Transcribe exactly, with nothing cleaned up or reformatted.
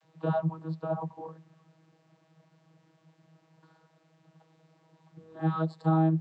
Down with the style chord. Now it's time.